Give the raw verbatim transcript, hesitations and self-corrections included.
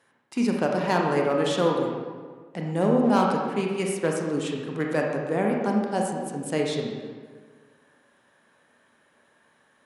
Tito felt a hand laid on his shoulder, and no amount of previous resolution could prevent the very unpleasant sensation.